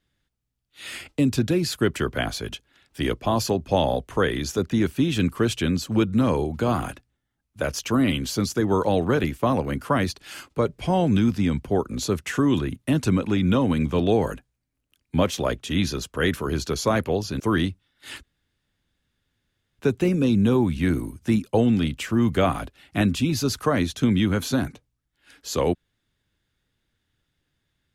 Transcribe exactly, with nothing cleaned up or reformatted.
In today's scripture passage, the Apostle Paul prays that the Ephesian Christians would know God. That's strange since they were already following Christ, but Paul knew the importance of truly, intimately knowing the Lord. Much like Jesus prayed for his disciples in three, that they may know you, the only true God, and Jesus Christ whom you have sent. So,